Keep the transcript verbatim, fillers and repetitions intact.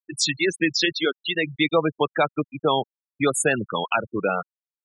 trzydziesty trzeci odcinek biegowych podcastów i tą piosenką Artura